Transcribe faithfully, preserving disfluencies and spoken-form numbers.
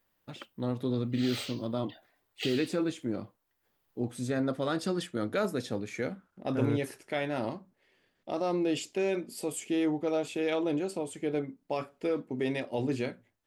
Naruto'da da biliyorsun adam şeyle çalışmıyor. Oksijenle falan çalışmıyor. Gazla çalışıyor. Adamın Evet. yakıt kaynağı o. Adam da işte Sasuke'yi bu kadar şey alınca Sasuke de baktı bu beni alacak.